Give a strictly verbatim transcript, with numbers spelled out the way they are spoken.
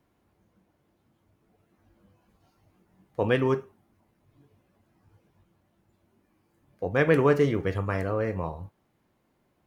ผมไม่รู้ ผมแม่งไม่รู้ว่าจะอยู่ไปทำไมแล้วเว้ยหมอ